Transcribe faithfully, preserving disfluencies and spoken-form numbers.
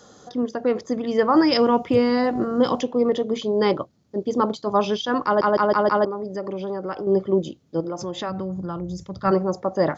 takim, że tak powiem, w cywilizowanej Europie my oczekujemy czegoś innego. Ten pies ma być towarzyszem, ale, ale, ale, ale, ale stanowić zagrożenia dla innych ludzi, do, dla sąsiadów, dla ludzi spotkanych na spacerach.